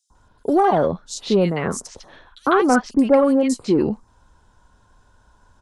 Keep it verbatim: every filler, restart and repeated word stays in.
"Well," she announced, "I must be going in too."